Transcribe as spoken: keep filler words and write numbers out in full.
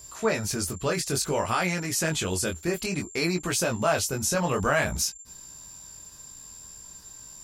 Quince is the place to score high-end essentials at fifty to eighty percent less than similar brands.